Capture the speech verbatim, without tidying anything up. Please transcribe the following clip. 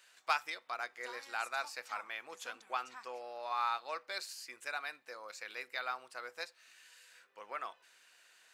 espacio para que el Slardar se farmee mucho. En cuanto a golpes, sinceramente, o ese late que he hablado muchas veces, pues bueno,